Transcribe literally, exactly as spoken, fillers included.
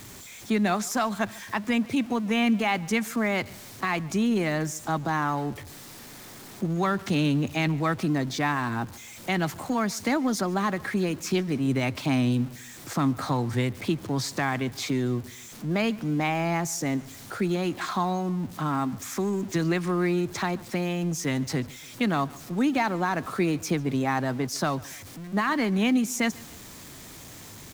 You know, so I think people then got different ideas about working and working a job. And of course, there was a lot of creativity that came from COVID. People started to make masks and create home um, food delivery type things. And to, you know, we got a lot of creativity out of it. So not in any sense